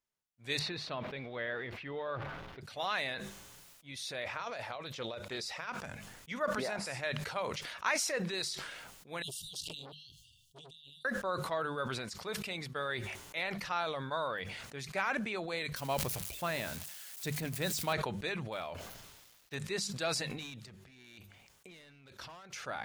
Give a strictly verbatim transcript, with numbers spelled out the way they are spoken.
this is something where if you're the client, you say, how the hell did you let this happen? You represent yes. the head coach. I said this when it first came out. Eric Burkhardt, who represents Cliff Kingsbury and Kyler Murray, there's got to be a way to come up with a plan to convince Michael Bidwell that this doesn't need to be in the contract.